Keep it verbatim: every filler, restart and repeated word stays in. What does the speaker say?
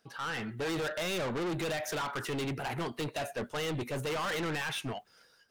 time. They're either A, a really good exit opportunity, but I don't think that's their plan because they are international.